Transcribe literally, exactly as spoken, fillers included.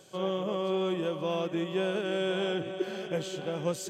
ये वादिये इश्क़ हुस्न